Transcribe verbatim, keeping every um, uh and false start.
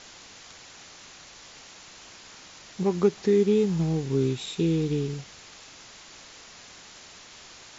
богатыри новые серии